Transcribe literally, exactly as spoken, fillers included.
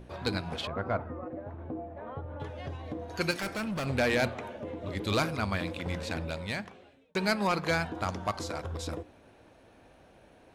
dengan masyarakat. Kedekatan Bang Dayat, begitulah nama yang kini disandangnya, dengan warga tampak saat bersama.